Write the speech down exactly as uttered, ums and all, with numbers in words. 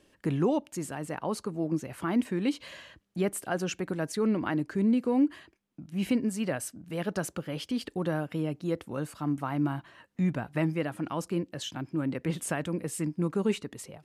gelobt, sie sei sehr ausgewogen, sehr feinfühlig. Jetzt also Spekulationen um eine Kündigung. Wie finden Sie das? Wäre das berechtigt oder reagiert Wolfram Weimer über? Wenn wir davon ausgehen, es stand nur in der Bild-Zeitung, es sind nur Gerüchte bisher.